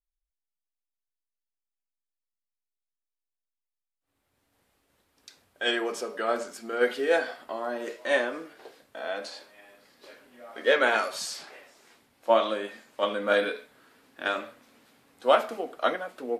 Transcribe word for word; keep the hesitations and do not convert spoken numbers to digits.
Hey, what's up guys, it's Merc here. I am at the Gamer House. Finally, finally made it. Um, do I have to walk? I'm gonna have to walk